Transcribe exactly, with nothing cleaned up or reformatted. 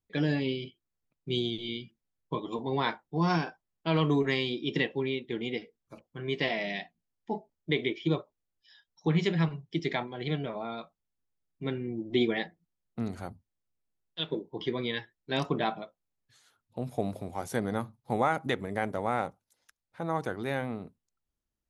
ก็เลยมีผลกระทบมากๆเพราะว่าเราลองดูในอินเทอร์เน็ตพวกนี้เดี๋ยวนี้เด็กแบบมันมีแต่พวกเด็กๆที่แบบควรที่จะไปทำกิจกรรมอะไรที่มันแบบว่ามันดีกว่าเนี้ยอืมครับเออผมผมคิดว่างี้นะแล้วคุณดับแบบของผมผมขอเสริมเลยเนาะผมว่าเด็ดเหมือนกันแต่ว่าถ้านอกจากเรื่อง